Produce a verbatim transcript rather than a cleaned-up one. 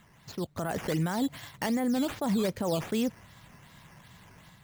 سوق رأس المال أن المنصة هي كوسيط